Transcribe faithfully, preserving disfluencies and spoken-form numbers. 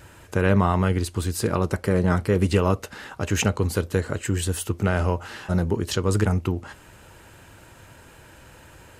které máme k dispozici, ale také nějaké vydělat, ať už na koncertech, ať už ze vstupného, nebo i třeba z grantů.